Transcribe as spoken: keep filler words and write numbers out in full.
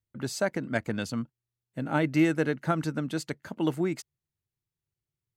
a second mechanism, an idea that had come to them just a couple of weeks